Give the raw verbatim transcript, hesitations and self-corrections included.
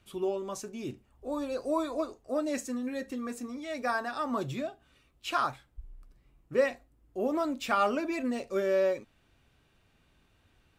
sulu olması değil. O, o, o, o nesnenin üretilmesinin yegane amacı kar. Ve onun karlı bir ne, e,